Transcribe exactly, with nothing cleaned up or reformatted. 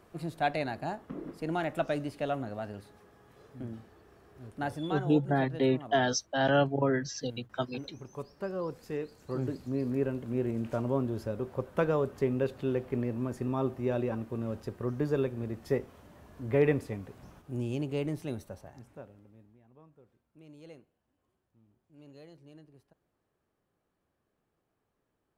Function start అయినాక సినిమాని ఎట్లా పైకి తీసుకెళ్ళాలో నాకు బాగా తెలుసు. నా సినిమా ఇప్పుడు కొత్తగా వచ్చే ప్రొడ్యూ మీరంటే మీరు ఇంత అనుభవం చూశారు, కొత్తగా వచ్చే ఇండస్ట్రీలకి నిర్మ సినిమాలు తీయాలి అనుకునే వచ్చే ప్రొడ్యూసర్లకి మీరు ఇచ్చే గైడెన్స్ ఏంటి? నేను గైడెన్స్లో ఇస్తా సార్. ఇస్తారండి మీరు మీ అనుభవంతో? నేను ఇవ్వలేను. నేను గైడెన్స్ నేను ఎందుకు ఇస్తాను?